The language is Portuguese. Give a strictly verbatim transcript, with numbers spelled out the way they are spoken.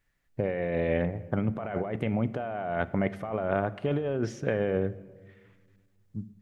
É, no Paraguai tem muita, como é que fala? Aqueles, é,